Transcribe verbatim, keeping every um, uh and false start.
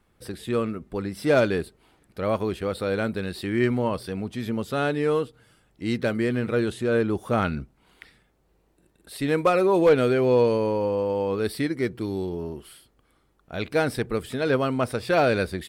sección policiales, trabajo que llevas adelante en el civismo hace muchísimos años y también en Radio Ciudad de Luján. Sin embargo, bueno, debo decir que tus alcances profesionales van más allá de la sección